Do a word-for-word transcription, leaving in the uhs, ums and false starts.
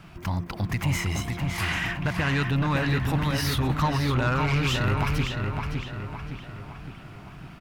ont, ont été saisis. La période de Noël est propice au cambriolage chez les parties.